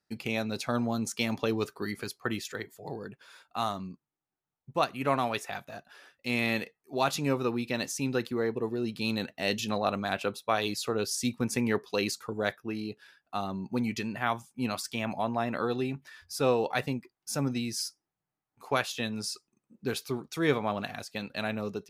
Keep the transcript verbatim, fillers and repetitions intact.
you can. The turn one scam play with Grief is pretty straightforward. Um, but you don't always have that. And watching over the weekend, it seemed like you were able to really gain an edge in a lot of matchups by sort of sequencing your plays correctly um, when you didn't have, you know, scam online early. So I think some of these questions, there's th- three of them I want to ask, and, and I know that